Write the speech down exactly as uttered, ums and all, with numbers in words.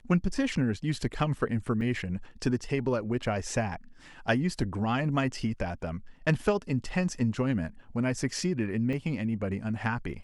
When petitioners used to come for information to the table at which I sat, I used to grind my teeth at them and felt intense enjoyment when I succeeded in making anybody unhappy.